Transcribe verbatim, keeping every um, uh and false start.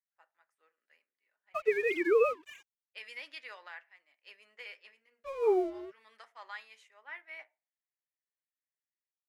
kapatmak zorundayım diyor. Hani, evine giriyorlar. Evine giriyorlar hani. Evinde, evinin bodrumunda falan yaşıyorlar ve